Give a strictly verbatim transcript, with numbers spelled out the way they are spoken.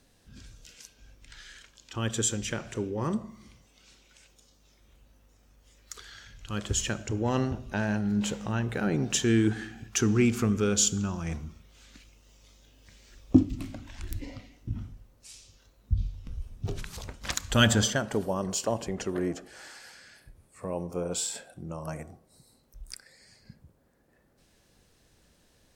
Titus and chapter one. Titus chapter one, and I'm going to, to read from verse nine. Titus chapter one, starting to read from verse nine.